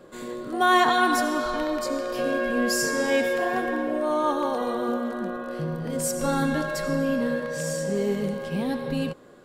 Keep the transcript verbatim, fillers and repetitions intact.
My arms will hold to keep you safe and warm. This bond between us, it can't be